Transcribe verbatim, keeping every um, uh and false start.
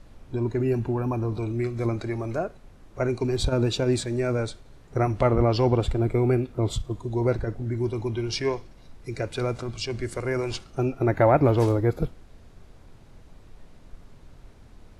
del que havíem programat del dos mil de l'anterior mandat. Varen començar a deixar dissenyades gran part de les obres que en aquell moment el govern que ha vingut a continuació, encapçalat per el professor Piferrer, han acabat les obres aquestes.